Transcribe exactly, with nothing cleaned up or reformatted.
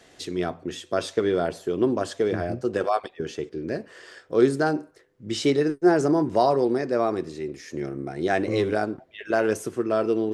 yapmış. Başka bir versiyonun başka bir Hı hı. hayatta devam ediyor şeklinde. O yüzden bir şeylerin her zaman var olmaya devam edeceğini düşünüyorum ben. Yani Doğru. evren birler ve sıfırlardan